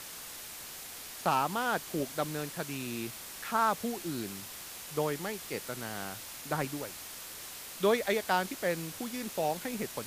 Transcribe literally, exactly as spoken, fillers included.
สามารถถูกดำเนินคดีฆ่าผู้อื่นโดยไม่เจตนาได้ด้วยโดยอัยการที่เป็นผู้ยื่นฟ้องให้เหตุผล